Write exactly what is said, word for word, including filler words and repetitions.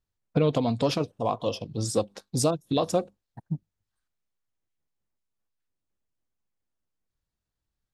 ألفين وتمنتاشر سبعتاشر بالظبط ظهر فلاتر.